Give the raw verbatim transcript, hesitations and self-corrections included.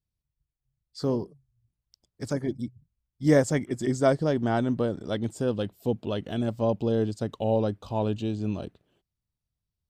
So it's like a, yeah, it's like it's exactly like Madden, but like instead of like football, like N F L players, it's like all like colleges and like